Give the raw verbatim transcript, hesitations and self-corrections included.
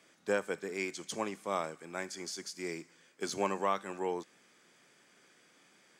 Death at the age of twenty-five in nineteen sixty-eight is one of rock and roll's